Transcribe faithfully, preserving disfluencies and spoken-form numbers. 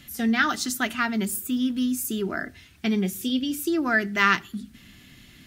So now it's just like having a C V C word. And in a C V C word, that